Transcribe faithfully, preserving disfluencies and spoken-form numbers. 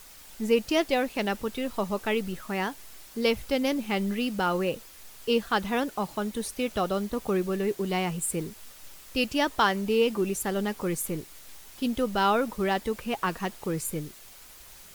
যেতিয়া তেওঁৰ সেনাপতিৰ সহকাৰী বিষয়া লেফটেনেণ্ট হেনৰী বাউৱে এই সাধাৰণ অসন্তুষ্টিৰ তদন্ত কৰিবলৈ ওলাই আহিছিল, তেতিয়া পাণ্ডেয়ে গুলীচালনা কৰিছিল, কিন্তু বাউৰ ঘোঁৰাটোকহে আঘাত কৰিছিল।